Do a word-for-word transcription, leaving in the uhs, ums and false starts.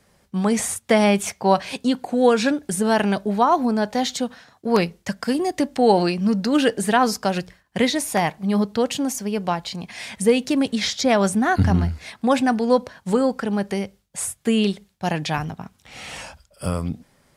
мистецько, і кожен зверне увагу на те, що ой, такий нетиповий, ну дуже, зразу скажуть, режисер, в нього точно своє бачення. За якими іще ознаками угу. можна було б виокремити стиль Параджанова? Ем...